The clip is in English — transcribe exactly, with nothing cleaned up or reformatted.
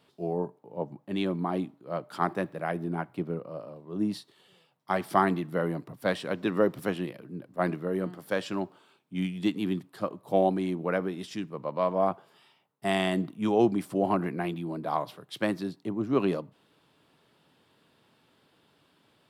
or of any of my uh, content that I did not give a, a release, I find it very unprofessional. I did it very professionally. I find it very mm-hmm. unprofessional. You, you didn't even co- call me, whatever issues, blah, blah, blah, blah. And you owed me four hundred ninety-one dollars for expenses. It was really a